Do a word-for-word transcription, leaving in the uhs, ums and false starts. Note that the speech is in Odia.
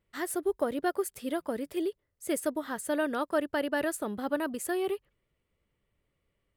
ଯାହାସବୁ କରିବାକୁ ସ୍ଥିର କରିଥିଲି, ସେସବୁ ହାସଲ ନକରିପାରିବାର ସମ୍ଭାବନା ବିଷୟରେ